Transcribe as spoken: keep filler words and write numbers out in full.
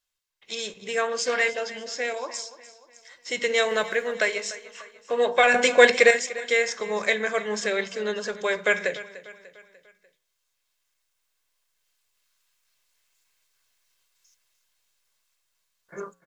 Y digamos sobre los museos, sí tenía una pregunta y es, como para ti, ¿cuál crees que es como el mejor museo, el que uno no se puede perder?